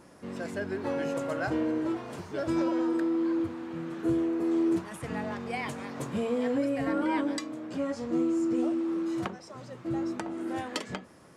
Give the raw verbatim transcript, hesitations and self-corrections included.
Ça c'est du, du chocolat. Ah, c'est la, la bière, hein. La mousse de la bière, hein. On va changer de place.